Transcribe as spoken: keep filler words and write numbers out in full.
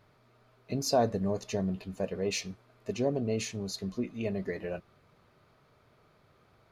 Inside the North German Confederation, the German nation was completely integrated under